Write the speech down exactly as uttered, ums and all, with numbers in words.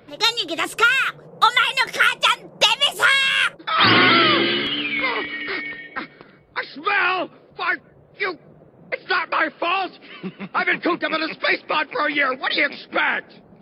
何逃げ出すか。お前の母ちゃんデメさ。I smell. Why you? It's not my fault. I've been cooped up in a space pod for a year. What do you expect?